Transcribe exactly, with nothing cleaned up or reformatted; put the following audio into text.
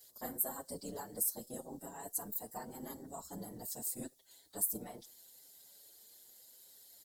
Grenze hatte die Landesregierung bereits am vergangenen Wochenende verfügt, dass die Menschen